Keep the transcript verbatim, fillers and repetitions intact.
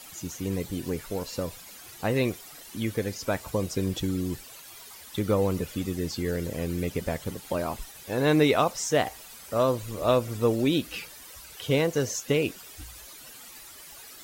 S E C, and they beat Wake Forest. So I think you could expect Clemson to to go undefeated this year and, and make it back to the playoff. And then the upset of of the week, Kansas State